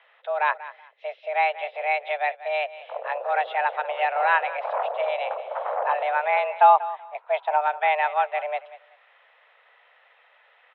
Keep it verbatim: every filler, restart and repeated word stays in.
Se si regge, si regge perché ancora c'è la famiglia rurale che sostiene l'allevamento e questo non va bene, a volte rimette